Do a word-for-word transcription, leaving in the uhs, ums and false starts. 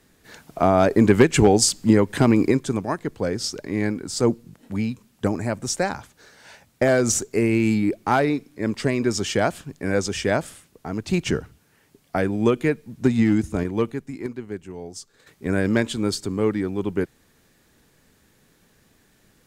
uh, individuals, you know, coming into the marketplace, and so we don't have the staff. As a, I am trained as a chef, and as a chef, I'm a teacher. I look at the youth, and I look at the individuals, and I mentioned this to Modi a little bit.